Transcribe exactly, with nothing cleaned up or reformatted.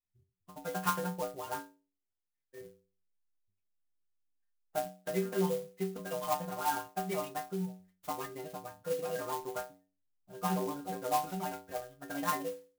ไปสักพักแล้วปวดหัวละแต่ที่ลงที่ลงคอร์สแต่ว่าแป๊บเดียวเองนะครึ่งสองวันเดือนสองวันก็คิดว่าเดี๋ยวลองดูกันก็เดี๋ยวก็เดี๋ยวลองสักหน่อยเดี๋ยวมันจะไม่ได้เลย